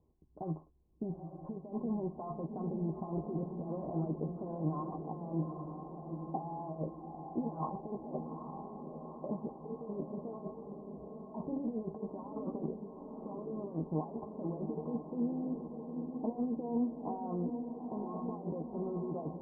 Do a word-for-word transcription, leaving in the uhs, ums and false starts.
like, he's presenting himself as something he's trying to keep it together, and, like, it's clearly not. And, uh, you know, I think that, I feel like, I think he does a good job of, like, showing what it's like to live with this disease and everything. Um, and that's why the, the movie, like,